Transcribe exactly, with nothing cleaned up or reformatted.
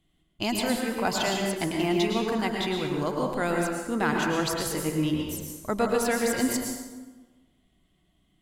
Answer a few questions, and Angie will connect you with local pros who match your specific needs, or book a service instantly.